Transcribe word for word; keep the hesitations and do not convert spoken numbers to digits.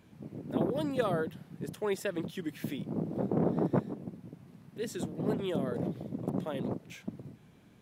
Now one yard is twenty-seven cubic feet. This is one yard of pine mulch.